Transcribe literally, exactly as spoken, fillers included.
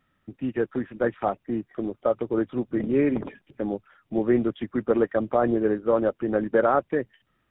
Che tu dai fatti sono stato con le truppe ieri, stiamo muovendoci qui per le campagne delle zone appena liberate